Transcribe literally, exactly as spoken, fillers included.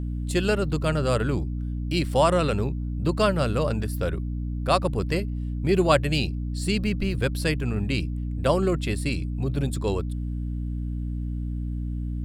చిల్లర దుకాణదారులు ఈ ఫారాలను దుకాణాల్లో అందిస్తారు, కాకపోతే మీరు వాటిని సిబిపి వెబ్సైటు నుండి డౌన్లోడ్ చేసి ముద్రించుకోవచ్చు.